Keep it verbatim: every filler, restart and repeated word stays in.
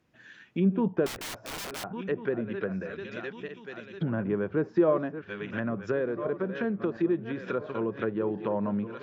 in tutte le classi e per i dipendenti. Una lieve flessione, meno zero virgola tre per cento, si registra solo tra gli autonomi.